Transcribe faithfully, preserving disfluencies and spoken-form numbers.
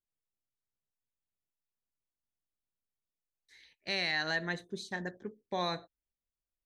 É, ela é mais puxada pro pop.